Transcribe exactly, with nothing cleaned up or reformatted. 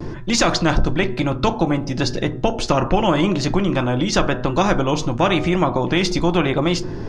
Lisaks nähtub lekkinud dokumentidest, et popstaar Bono ja Inglise kuninganna Elizabeth on kahe peale ostnud varifirma kaudu Eesti koduliiga meist